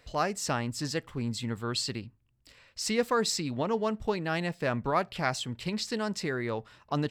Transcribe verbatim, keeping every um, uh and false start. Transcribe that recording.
Applied Sciences at Queen's University. C F R C one oh one point nine F M broadcasts from Kingston, Ontario on the